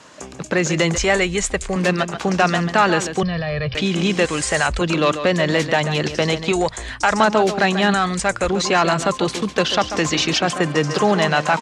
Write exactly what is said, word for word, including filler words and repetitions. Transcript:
prezidențiale este fundamentală, spune la R F I liderul senatorilor P N L Daniel Penechiu. Armata ucraineană a anunțat că Rusia a lansat o sută șaptezeci și șase de drone în atac